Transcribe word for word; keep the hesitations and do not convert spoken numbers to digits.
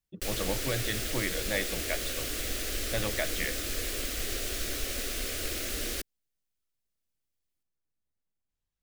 我怎么忽然间退了那一种感受，那种感觉。